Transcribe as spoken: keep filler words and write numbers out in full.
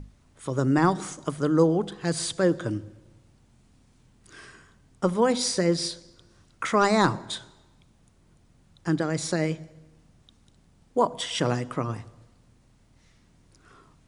For the mouth of the Lord has spoken. A voice says, cry out. And I say, what shall I cry?